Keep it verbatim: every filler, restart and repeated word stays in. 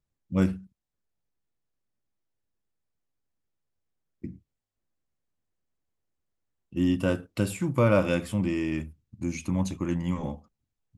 Oui. Et t'as, t'as su ou pas la réaction des, de justement tes collègues Nio, hein?